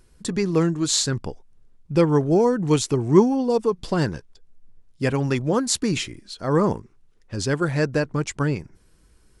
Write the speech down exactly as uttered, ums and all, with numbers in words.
to be learned was simple. The reward was the rule of a planet. Yet only one species, our own, has ever had that much brain.